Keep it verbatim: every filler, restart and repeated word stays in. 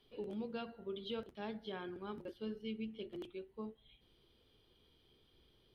ubumuga ku buryo itajyanwa mu gasozi biteganyijwe ko